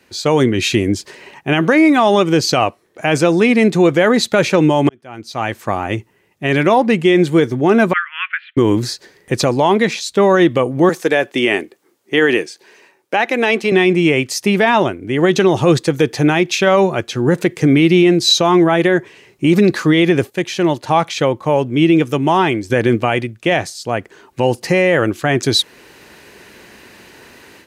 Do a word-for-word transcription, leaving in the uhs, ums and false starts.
sewing machines. And I'm bringing all of this up as a lead into a very special moment on Sci-Fri. And it all begins with one of our office moves. It's a longish story, but worth it at the end. Here it is. Back in nineteen ninety-eight, Steve Allen, the original host of The Tonight Show, a terrific comedian, songwriter, even created a fictional talk show called Meeting of the Minds that invited guests like Voltaire and Francis.